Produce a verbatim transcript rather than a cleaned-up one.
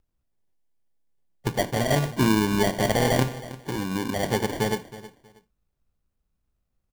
Destacarán y la carrera y la